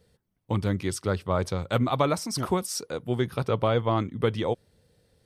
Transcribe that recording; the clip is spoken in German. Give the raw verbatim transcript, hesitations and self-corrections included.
Und dann geht's gleich weiter. Ähm, aber lass uns ja. kurz, äh, wo wir gerade dabei waren, über die